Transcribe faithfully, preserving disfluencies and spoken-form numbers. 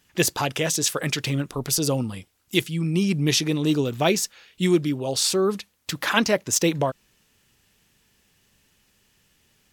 This podcast is for entertainment purposes only. If you need Michigan legal advice, you would be well served to contact the State Bar.